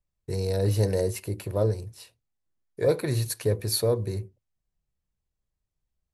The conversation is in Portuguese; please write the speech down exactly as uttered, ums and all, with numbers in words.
tem a genética equivalente. Eu acredito que é a pessoa B.